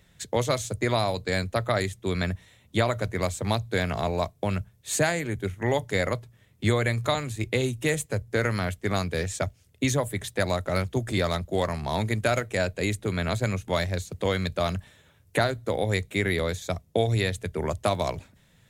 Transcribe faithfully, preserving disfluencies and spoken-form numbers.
Osassa tila-autojen takaistuimen jalkatilassa mattojen alla on säilytyslokerot, joiden kansi ei kestä törmäystilanteessa Isofix-telakan tukijalan kuormaa. Onkin tärkeää, että istuimen asennusvaiheessa toimitaan käyttöohjekirjoissa ohjeistetulla tavalla.